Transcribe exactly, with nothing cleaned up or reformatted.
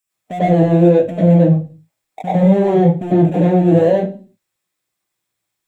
é, é, como eu estou